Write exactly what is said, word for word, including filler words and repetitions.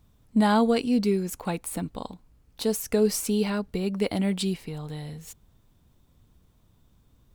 Now what you do is quite simple. Just go see how big the energy field is.